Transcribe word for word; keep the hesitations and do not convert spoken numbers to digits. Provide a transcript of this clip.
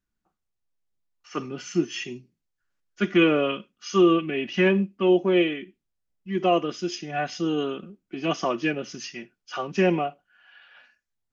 什么事情？这个是每天都会遇到的事情，还是比较少见的事情？常见吗？